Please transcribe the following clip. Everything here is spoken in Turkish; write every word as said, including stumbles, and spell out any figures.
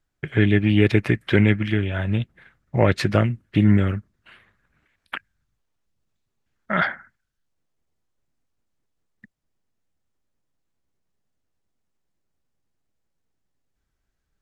Öyle bir yere de dönebiliyor yani. O açıdan bilmiyorum. Ah,